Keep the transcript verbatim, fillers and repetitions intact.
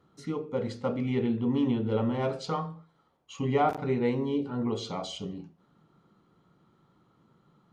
per ristabilire il dominio della Mercia sugli altri regni anglosassoni.